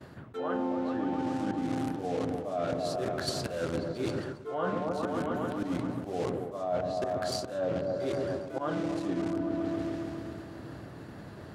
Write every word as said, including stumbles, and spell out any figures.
One, two, three, four, five, six, seven, eight. One, two, three, four, five, six, seven, eight. One, two.